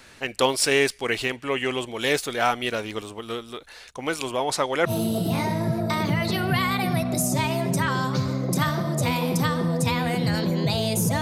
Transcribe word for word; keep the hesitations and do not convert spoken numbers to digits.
Entonces, por ejemplo, yo los molesto, le, ah, mira, digo, los, los, los- ¿cómo es? Los vamos a golear. I heard you riding with the same tall, tall, tall, tall, telling them you made so